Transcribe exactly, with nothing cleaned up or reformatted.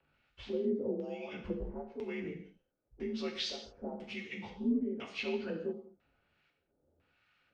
plays a role in perpetuating things like sex trafficking, including of children.